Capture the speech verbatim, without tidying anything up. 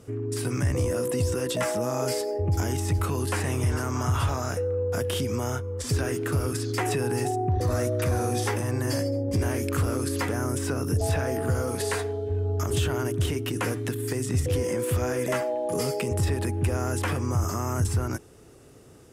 So many of these legends lost. Icicles hanging on my heart. I keep my sight close till this light goes, and that night close. Balance all the tight ropes. I'm trying to kick it, let the physics get invited. Look into the gods, put my eyes on it.